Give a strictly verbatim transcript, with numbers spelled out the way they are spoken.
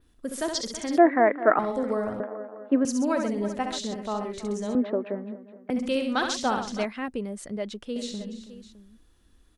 With such a tender heart for all the world, he was more than an affectionate father to his own children, and gave much thought to their happiness and education.